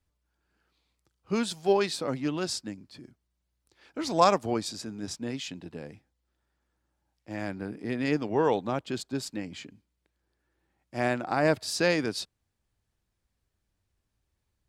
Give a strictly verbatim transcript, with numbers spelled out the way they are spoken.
Whose voice are you listening to? There's a lot of voices in this nation today. And in, in the world, not just this nation. And I have to say that